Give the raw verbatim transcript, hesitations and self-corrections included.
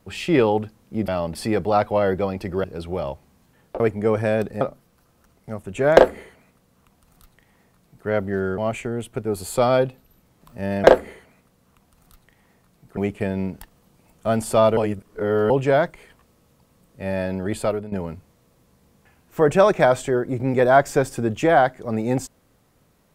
shield, you found see a black wire going to ground as well. We can go ahead and off the jack, grab your washers, put those aside, and we can unsolder the old jack and resolder the new one. For a Telecaster, you can get access to the jack on the inside.